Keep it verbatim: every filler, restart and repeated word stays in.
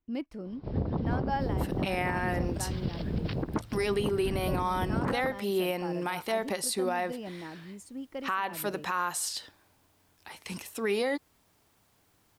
Mithun ನಾಗಾಲ್ಯಾಂಡ್‌ನ and ರಾಜಕಾರಣಿಯಾಗಿದ್ದು, really leaning on therapy and my therapist who I've had for the past, I think, three years.